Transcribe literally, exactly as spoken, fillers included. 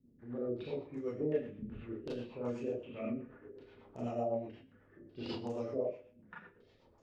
I'm going to talk to you again as we finish our yet done. Um, this is what I've got.